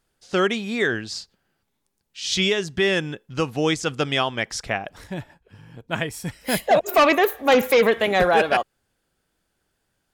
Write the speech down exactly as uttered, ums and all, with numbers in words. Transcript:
thirty years, she has been the voice of the Meow Mix cat. Nice. That was probably the, my favorite thing I read about